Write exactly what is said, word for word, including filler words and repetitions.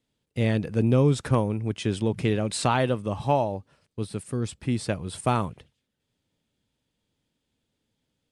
And the nose cone, which is located outside of the hull, was the first piece that was found.